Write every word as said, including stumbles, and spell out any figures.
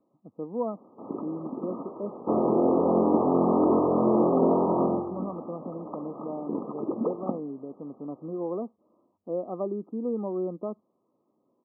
השבוע היא מקרה ש-אס שמונה, מתונה שאני משתמש במקרה בטבע, היא בעצם מתונת מירורלס, אבל היא כאילו עם אוריינטציה